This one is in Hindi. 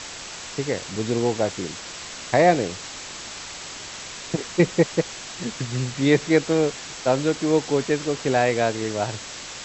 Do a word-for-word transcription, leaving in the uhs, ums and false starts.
ठीक है, बुजुर्गों का टीम है या नहीं? जीपीएस के तो समझो कि वो कोचेस को खिलाएगा अगली बार।